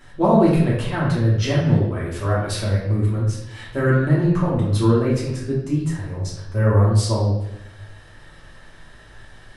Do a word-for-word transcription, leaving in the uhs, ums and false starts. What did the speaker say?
While we can account in a general way for atmospheric movements, there are many problems relating to the details that are unsolved.